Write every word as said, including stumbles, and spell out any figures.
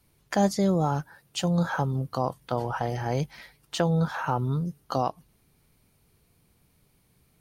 家姐話舂坎角道係喺舂坎角